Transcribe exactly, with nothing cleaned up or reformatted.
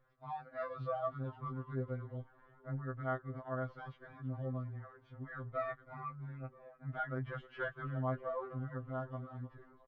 Uh, that was uh, for the publicly available. And we are back with the R S S feed and the whole nine yards. So we are back on, uh, in fact, I just checked it on my phone, and we are back on iTunes.